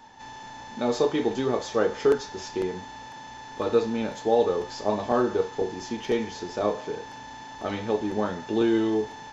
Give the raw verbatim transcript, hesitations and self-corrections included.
Now some people do have striped shirts this game, but it doesn't mean it's Waldo, because on the harder difficulties he changes his outfit. I mean, he'll be wearing blue,